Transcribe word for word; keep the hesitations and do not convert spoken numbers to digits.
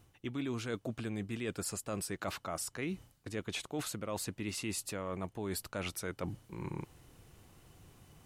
И были уже куплены билеты со станции Кавказской, где Кочетков собирался пересесть на поезд, кажется, это